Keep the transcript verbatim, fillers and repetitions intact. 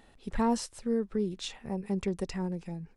He passed through a breach and entered the town again.